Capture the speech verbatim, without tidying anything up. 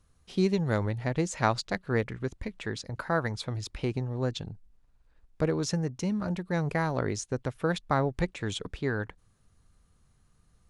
Heathen Roman had his house decorated with pictures and carvings from his pagan religion. But it was in the dim underground galleries that the first Bible pictures appeared.